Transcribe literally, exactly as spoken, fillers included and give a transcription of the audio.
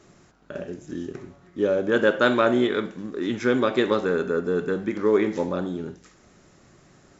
I see ya because that time money insurance market was the the the big roll in for money